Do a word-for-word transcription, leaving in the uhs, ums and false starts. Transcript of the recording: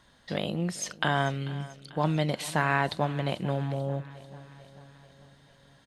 swings. Um, one minute sad, one minute normal.